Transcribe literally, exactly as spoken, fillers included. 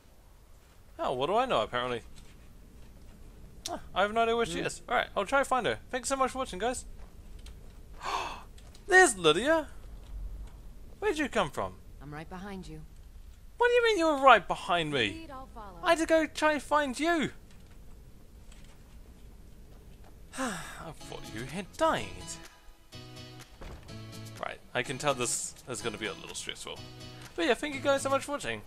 Oh, what do I know, apparently? Oh, I have no idea where she is. Alright, I'll try to find her. Thanks so much for watching, guys. There's Lydia! Where'd you come from? I'm right behind you. What do you mean you were right behind me? I had to go try and find you. I thought you had died. Right, I can tell this is going to be a little stressful. But yeah, thank you guys so much for watching.